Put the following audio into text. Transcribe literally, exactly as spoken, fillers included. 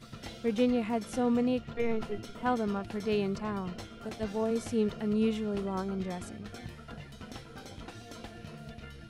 Virginia had so many experiences to tell them of her day in town, but the boys seemed unusually long in dressing.